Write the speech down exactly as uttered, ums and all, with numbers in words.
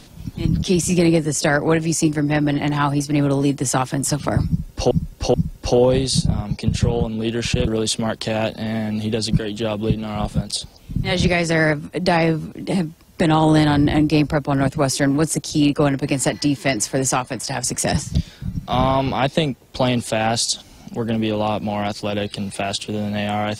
And Casey's going to get the start. What have you seen from him and, and how he's been able to lead this offense so far? Po po poise, um, control, and leadership. Really smart cat, and he does a great job leading our offense. As you guys are dive, have been all in on, on game prep on Northwestern, what's the key going up against that defense for this offense to have success? Um, I think playing fast. We're going to be a lot more athletic and faster than they are, I think.